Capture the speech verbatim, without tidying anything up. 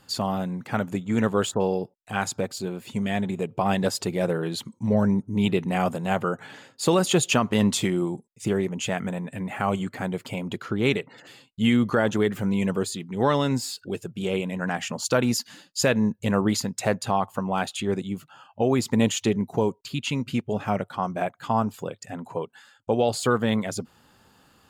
on kind of the universal aspects of humanity that bind us together is more needed now than ever. So let's just jump into Theory of Enchantment and, and how you kind of came to create it. You graduated from the University of New Orleans with a B A in International Studies, said in, in a recent TED Talk from last year that you've always been interested in, quote, teaching people how to combat conflict, end quote. But while serving as a